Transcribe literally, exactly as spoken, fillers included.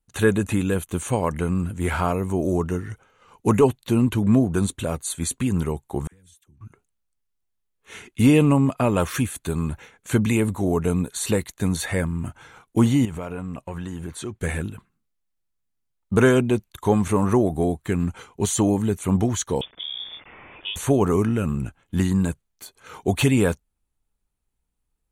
trädde till efter fadern vid harv och order, och dottern tog moderns plats vid spinnrock och vävstol. Genom alla skiften förblev gården släktens hem och givaren av livets uppehälle. Brödet kom från rågåken och sovlet från boskap. Fårullen, linet och kreat